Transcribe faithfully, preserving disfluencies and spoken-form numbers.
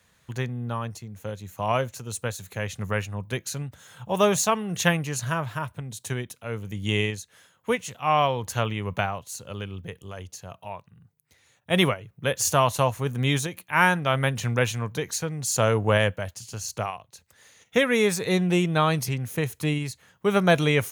in nineteen thirty-five to the specification of Reginald Dixon, although some changes have happened to it over the years, which I'll tell you about a little bit later on. Anyway, let's start off with the music, and I mentioned Reginald Dixon, so where better to start? Here he is in the nineteen fifties with a medley of